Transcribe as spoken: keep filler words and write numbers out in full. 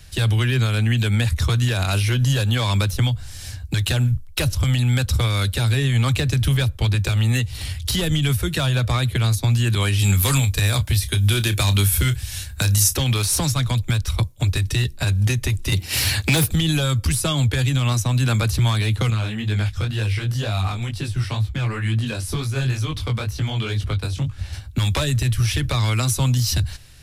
qui a brûlé dans la nuit de mercredi à jeudi à Niort, un bâtiment de quatre mille mètres carrés. Une enquête est ouverte pour déterminer qui a mis le feu, car il apparaît que l'incendie est d'origine volontaire, puisque deux départs de feu distants de cent cinquante mètres ont été détectés. neuf mille poussins ont péri dans l'incendie d'un bâtiment agricole dans la nuit de mercredi à jeudi à Moutier-sous-Chantemerle, au lieu-dit la Sauzet. Les autres bâtiments de l'exploitation n'ont pas été touchés par l'incendie.